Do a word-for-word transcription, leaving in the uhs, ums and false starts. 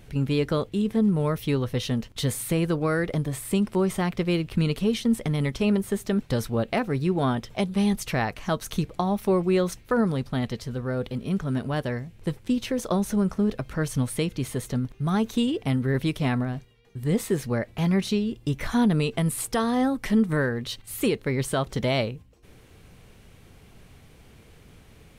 vehicle even more fuel efficient. Just say the word and the Sync voice-activated communications and entertainment system does whatever you want. AdvanceTrack helps keep all four wheels firmly planted to the road in inclement weather. The features also include a personal safety system, MyKey, and rear-view camera. This is where energy, economy, and style converge. See it for yourself today.